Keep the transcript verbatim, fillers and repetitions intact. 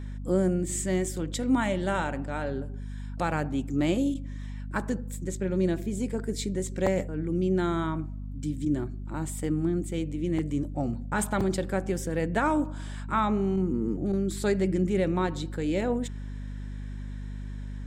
în sensul cel mai larg al paradigmei, atât despre lumină fizică, cât și despre lumina divină, a semânței divine din om. Asta am încercat eu să redau, am un soi de gândire magică eu.